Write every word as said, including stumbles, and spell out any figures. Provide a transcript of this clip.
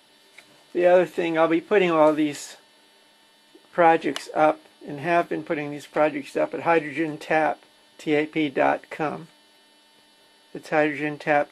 The other thing, I'll be putting all these projects up, and have been putting these projects up at hydrogen tap dot com. It's hydrogen tap